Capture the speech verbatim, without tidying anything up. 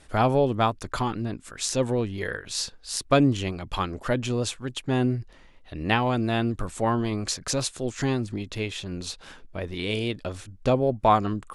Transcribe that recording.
traveled about the continent for several years, sponging upon credulous rich men, and now and then performing successful transmutations by the aid of double-bottomed